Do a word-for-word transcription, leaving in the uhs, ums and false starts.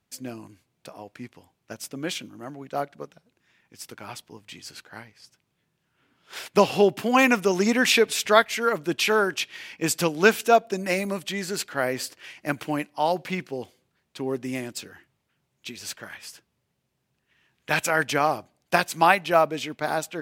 is known to all people. That's the mission. Remember we talked about that? It's the gospel of Jesus Christ. The whole point of the leadership structure of the church is to lift up the name of Jesus Christ and point all people toward the answer, Jesus Christ. That's our job. That's my job as your pastor.